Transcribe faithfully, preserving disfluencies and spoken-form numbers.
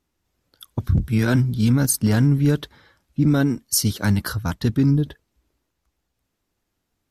Ob Björn jemals lernen wird, wie man sich eine Krawatte bindet?